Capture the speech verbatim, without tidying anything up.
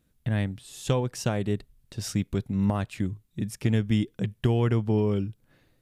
And I am so excited to sleep with Machu. It's gonna be adorable.